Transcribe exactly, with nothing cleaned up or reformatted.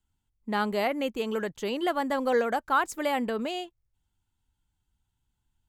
நாங்க நேத்து எங்களோட ட்ரெயின்ல வந்தவங்களோட கார்ட்ஸ் விளையாண்டோமே.